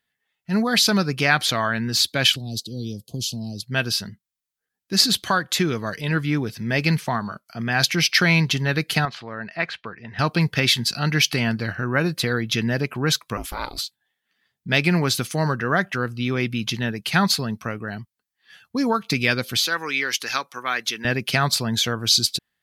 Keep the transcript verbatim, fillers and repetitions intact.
and where some of the gaps are in this specialized area of personalized medicine. This is part two of our interview with Megan Farmer, a master's-trained genetic counselor and expert in helping patients understand their hereditary genetic risk profiles. Megan was the former director of the U A B Genetic Counseling Program. We worked together for several years to help provide genetic counseling services to